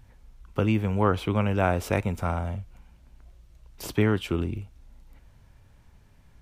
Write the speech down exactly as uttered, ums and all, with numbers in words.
But even worse, we're going to die a second time, spiritually.